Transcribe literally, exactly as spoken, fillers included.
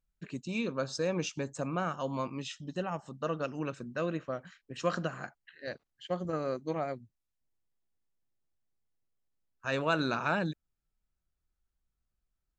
كتير، بس هي مش متسمعة أو ما مش بتلعب في الدرجة الأولى في الدوري، فمش واخدة حق- مش واخدة دورها أوي. هيولع ها.